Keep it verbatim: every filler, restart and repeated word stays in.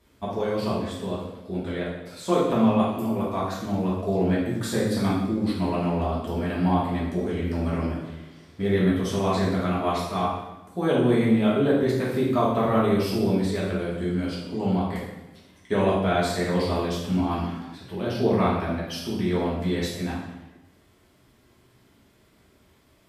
Voi osallistua kuuntelijat soittamalla nolla kaksi nolla kolme yksi seitsemän kuusi nolla nolla on tuo meidän maaginen puhelinnumeromme. Mirjami tuossa lasien takana vastaa puheluihin ja yle piste fi kautta Radio Suomi. Sieltä löytyy myös lomake, jolla pääsee osallistumaan. Se tulee suoraan tänne studioon viestinä.